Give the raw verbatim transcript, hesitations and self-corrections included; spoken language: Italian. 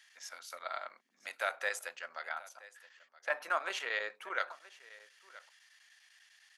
nel senso la metà testa è già in vacanza. Senti, no, invece tu racconti...